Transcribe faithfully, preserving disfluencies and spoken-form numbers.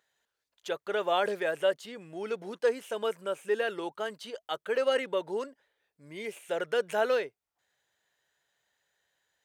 चक्रवाढ व्याजाची मूलभूतही समज नसलेल्या लोकांची आकडेवारी बघून मी सर्दच झालोय.